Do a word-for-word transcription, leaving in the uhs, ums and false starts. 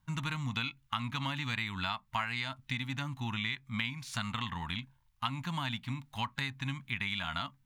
തിരുവനന്തപുരം മുതൽ അങ്കമാലി വരെയുള്ള പഴയ തിരുവിതാംകൂറിലെ മെയിൻ സെൻട്രൽ റോഡിൽ അങ്കമാലിക്കും കോട്ടയത്തിനും ഇടയിലാണ്